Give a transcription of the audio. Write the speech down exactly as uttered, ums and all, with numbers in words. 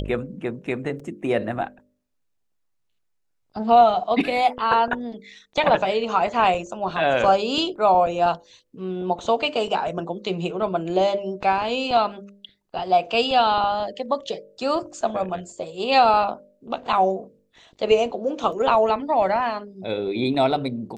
kiếm kiếm kiếm thêm chút tiền em ạ. Ờ, ok anh, chắc là phải hỏi thầy xong rồi học ờ phí rồi ờ, ừm, một số cái cây gậy mình cũng tìm hiểu rồi mình lên cái um, gọi là cái ờ, cái budget trước xong rồi mình sẽ ờ, bắt đầu, tại vì em cũng muốn thử lâu lắm rồi đó anh. ừ ý anh nói là mình cũng